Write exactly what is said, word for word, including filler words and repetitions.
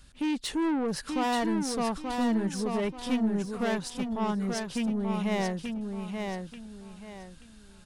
He too was clad in soft plumage, with a kingly crest upon his kingly head.